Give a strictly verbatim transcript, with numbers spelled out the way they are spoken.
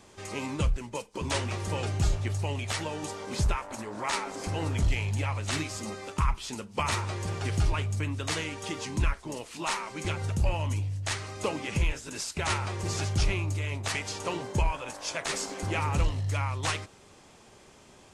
Ain't nothing but baloney foes. Your phony flows, we stopping your rise. We own the game, y'all is leasing with the option to buy. Your flight been delayed, kid, you not gonna fly. We got the army, throw your hands to the sky. This is chain gang, bitch, don't bother to check us. Y'all don't got like